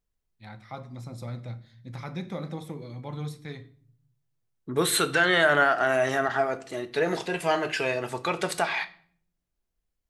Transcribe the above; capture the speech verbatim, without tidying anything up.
يعني تحدد مثلا سؤال، انت انت حددت ولا انت بس برضه لسه ايه؟ بص صدقني انا انا يعني انا حابب يعني الطريقه مختلفه عنك شويه. انا فكرت افتح